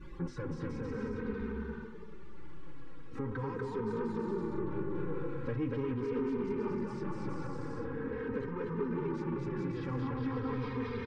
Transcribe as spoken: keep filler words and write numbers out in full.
and said, for God so loved that he gave his only Son, that whoever believes in him shall not perish,